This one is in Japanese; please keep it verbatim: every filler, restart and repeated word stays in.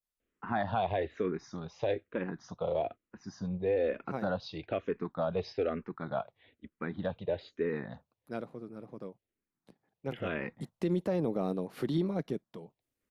はいはいはい、そうです、そうです。再開発とかが進んで、はい。新しいカフェとかレストランとかがいっぱい開き出して、なるほど、なるほど。なんかはい。行ってみたいのが、あの、フリーマーケット。